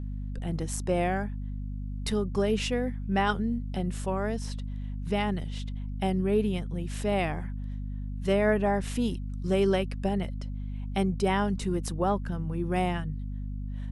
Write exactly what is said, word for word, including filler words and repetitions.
and despair, till glacier, mountain, and forest vanished and radiantly fair. There at our feet lay Lake Bennett, and down to its welcome we ran.